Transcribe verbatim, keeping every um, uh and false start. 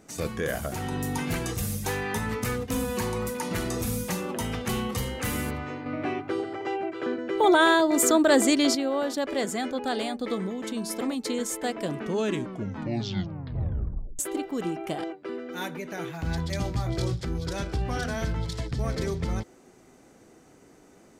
essa terra. Olá, o Som Brasília de hoje apresenta o talento do multi-instrumentista, cantor e compositor Curica. A guitarra é uma cultura do Pará, quando eu canto.